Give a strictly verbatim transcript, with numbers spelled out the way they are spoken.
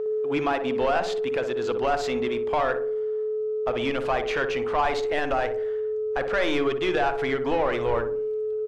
We might be blessed because it is a blessing to be part of a unified church in Christ, and I, I pray you would do that for your glory, Lord.